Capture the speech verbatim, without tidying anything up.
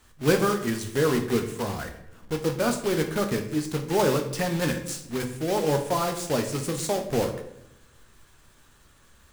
Liver is very good fried, but the best way to cook it is to broil it ten minutes with four or five slices of salt pork.